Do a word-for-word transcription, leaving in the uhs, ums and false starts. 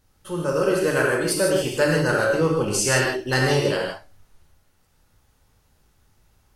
Fundadores de la revista digital de narrativa policial La Negra.